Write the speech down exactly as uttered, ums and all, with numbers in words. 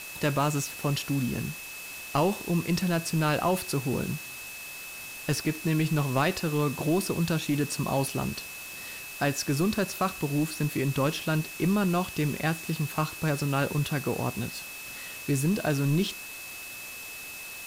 auf der Basis von Studien. Auch um international aufzuholen. Es gibt nämlich noch weitere große Unterschiede zum Ausland. Als Gesundheitsfachberuf sind wir in Deutschland immer noch dem ärztlichen Fachpersonal untergeordnet. Wir sind also nicht